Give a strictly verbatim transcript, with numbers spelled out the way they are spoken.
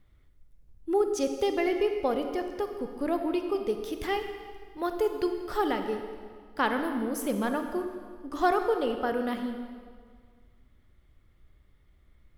ମୁଁ ଯେତେବେଳେ ବି ପରିତ୍ୟକ୍ତ କୁକୁରଗୁଡ଼ିକୁ ଦେଖିଥାଏ, ମୋତେ ଦୁଃଖ ଲାଗେ କାରଣ ମୁଁ ସେମାନଙ୍କୁ ଘରକୁ ନେଇପାରୁନାହିଁ।